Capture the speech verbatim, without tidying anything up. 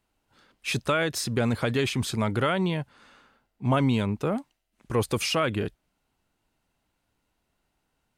считает себя находящимся на грани момента, просто в шаге